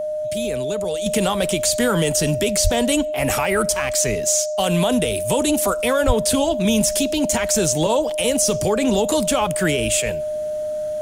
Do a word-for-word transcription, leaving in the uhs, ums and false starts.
and liberal economic experiments in big spending and higher taxes. On Monday, voting for Erin O'Toole means keeping taxes low and supporting local job creation.